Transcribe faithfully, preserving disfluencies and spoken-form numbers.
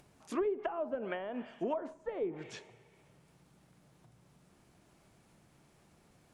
three thousand men were saved.